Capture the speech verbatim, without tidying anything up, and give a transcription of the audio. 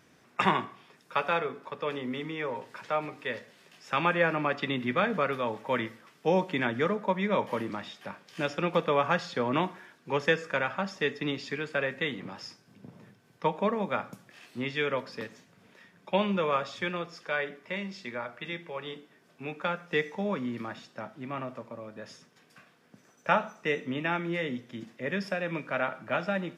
語ることに耳を傾け、サマリアの町にリバイバルが起こり、大きな喜びが起こりました。そのことははち章のご節からはち節に記されています。ところがにじゅうろく節、今度は主の使い天使がピリポに向かってこう言いました。今のところです。立って南へ行き、エルサレムからガザに